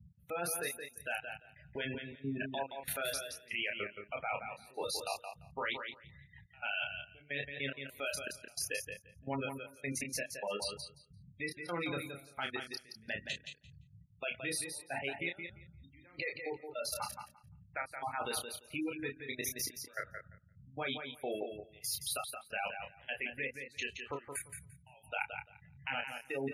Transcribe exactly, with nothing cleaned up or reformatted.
first thing that when, when on the first video about was break, uh, in the first step, one of the things he said was, this is only the first time this is mentioned. Like, this is behavior, you don't get killed the first time. That's not how this was. He would have been doing this, this is way before this stuff stuff's out. I think this is just proof of that. And I still